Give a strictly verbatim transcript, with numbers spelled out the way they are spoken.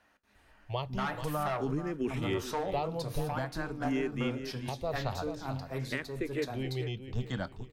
মাটি খোলা ওভেনে বসিয়ে তার মধ্যে ব্যাটার দিয়ে দিন হাতার সাহায্যে এক থেকে দুই মিনিট ঢেকে রাখুন।